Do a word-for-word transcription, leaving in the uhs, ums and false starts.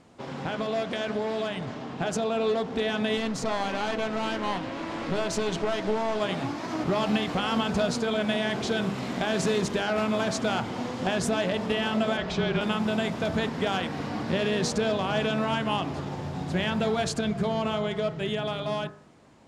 Have a look at Worling. Has a little look down the inside. Aidan Raymond versus Greg Worling. Rodney Parmenter still in the action, as is Darren Lester, as they head down to Backshoot and underneath the pit gate. It is still Aidan Raymond. Round the western corner, we got the yellow light.